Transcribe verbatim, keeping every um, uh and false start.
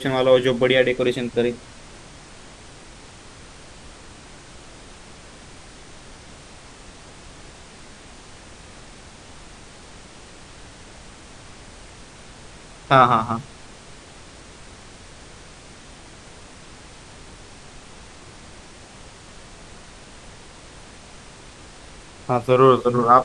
वाला हो जो बढ़िया डेकोरेशन करे। हाँ हाँ हाँ। हाँ जरूर जरूर आप